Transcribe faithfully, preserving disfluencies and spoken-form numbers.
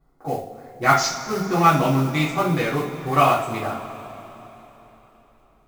약 십 분 동안 머문 뒤 선대로 돌아왔습니다.